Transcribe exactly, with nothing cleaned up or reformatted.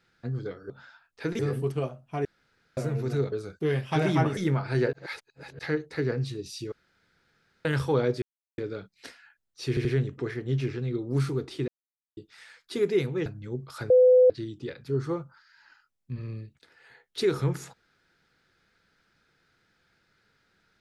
男主的儿子，他立斯福特，哈里森福特儿子，对，他立马立马他燃他他燃起了希望，但是后来觉得其实是你不是，你只是那个无数个替代。这个电影为什么牛很这一点，就是说，嗯，这个很符。